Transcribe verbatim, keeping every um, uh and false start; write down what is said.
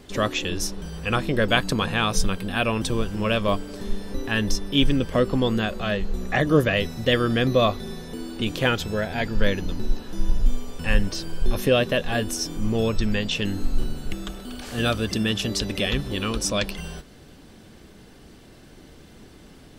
structures, and I can go back to my house and I can add on to it and whatever. And even the Pokemon that I aggravate, they remember the encounter where I aggravated them. And I feel like that adds more dimension, another dimension to the game, you know, it's like